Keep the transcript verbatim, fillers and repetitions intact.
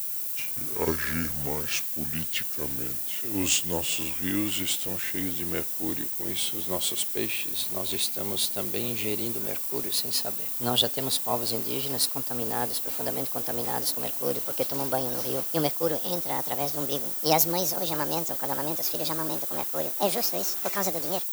agir mais politicamente. Os nossos rios estão cheios de mercúrio, com isso os nossos peixes, nós estamos também ingerindo mercúrio sem saber. Nós já temos povos indígenas contaminados, profundamente contaminados com mercúrio, porque tomam banho no rio e o mercúrio entra através do umbigo. E as mães hoje amamentam, quando amamentam, os filhos já amamentam com mercúrio. É justo isso? Por causa do dinheiro?